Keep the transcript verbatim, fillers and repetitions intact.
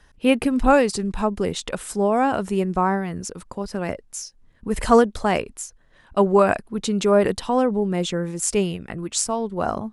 He had composed and published a flora of the environs of Cauteretz, with coloured plates, a work which enjoyed a tolerable measure of esteem and which sold well.